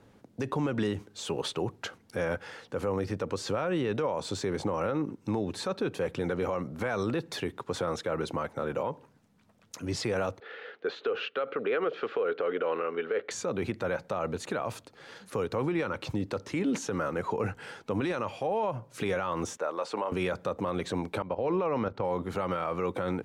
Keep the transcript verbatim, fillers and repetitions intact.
det kommer bli så stort. Eh, därför om vi tittar på Sverige idag så ser vi snarare en motsatt utveckling där vi har en väldigt tryck på svensk arbetsmarknad idag. Vi ser att det största problemet för företag idag när de vill växa, då hitta rätt arbetskraft. Företag vill gärna knyta till sig människor. De vill gärna ha fler anställda så man vet att man liksom kan behålla dem ett tag framöver och kan